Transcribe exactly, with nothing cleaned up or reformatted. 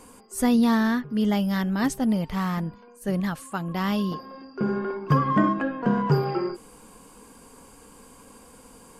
ไซยามีรายงานมาเสนอทานเสิญหับฟังได้